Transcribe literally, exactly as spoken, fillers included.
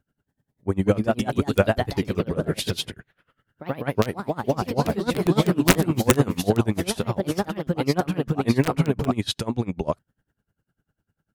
when you got to eat with that particular brother or sister. Right, right, right. Why? Why? Why? Because you're loving them more than yourself. And you're not trying to put any stumbling block.